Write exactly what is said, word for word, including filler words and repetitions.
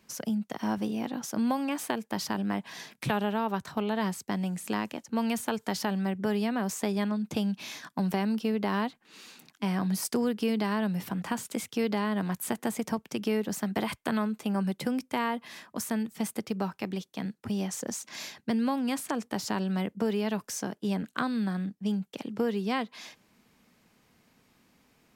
så inte överger oss. Och många psaltarpsalmer klarar av att hålla det här spänningsläget. Många psaltarpsalmer börjar med att säga någonting om vem Gud är. Om hur stor Gud är, om hur fantastisk Gud är, om att sätta sitt hopp till Gud och sen berätta någonting om hur tungt det är och sen fäster tillbaka blicken på Jesus. Men många psaltarpsalmer börjar också i en annan vinkel, börjar